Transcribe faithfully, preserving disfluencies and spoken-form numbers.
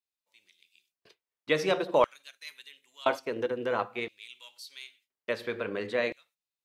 मिलेगी। जैसे ही आप इसको ऑर्डर करते हैं विद इन टू आवर्स के अंदर अंदर आपके मेल बॉक्स में टेस्ट पेपर मिल जाएगा।